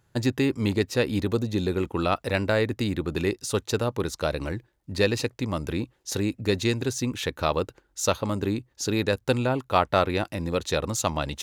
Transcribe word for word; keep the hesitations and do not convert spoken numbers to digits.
രാജ്യത്തെ മികച്ച ഇരുപത് ജില്ലകൾക്കുള്ള രണ്ടായിരത്തി ഇരുപതിലെ സ്വച്ഛതാ പുരസ്കാരങ്ങൾ ജലശക്തി മന്ത്രി ശ്രീ ഗജേന്ദ്ര സിംഗ് ഷെഖാവത്ത്, സഹമന്ത്രി ശ്രീ രത്തൻലാൽ കാട്ടാറിയാ എന്നിവർ ചേർന്ന് സമ്മാനിച്ചു.